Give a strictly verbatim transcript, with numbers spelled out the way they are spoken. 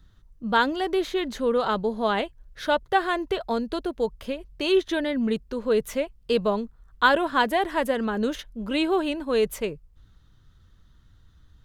বাংলাদেশের ঝোড়ো আবহাওয়ায় সপ্তাহান্তে অন্ততপক্ষে তেইশ জনের মৃত্যু হয়েছে এবং আরও হাজার হাজার মানুষ গৃহহীন হয়েছে।